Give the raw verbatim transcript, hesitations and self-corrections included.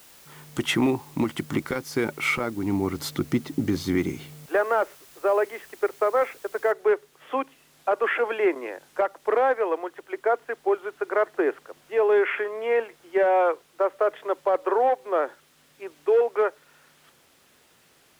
Почему мультипликация шагу не может ступить без зверей? Для нас зоологический персонаж – это как бы суть одушевления. Как правило, мультипликация пользуется гротеском. Делая шинель, я достаточно подробно и долго